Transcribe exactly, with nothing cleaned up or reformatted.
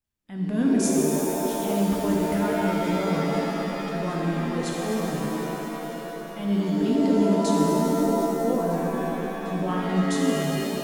And bonusly, she had employed the guardian of the world to run the voice for her, and it had been delivered to her, for her, to run her to her.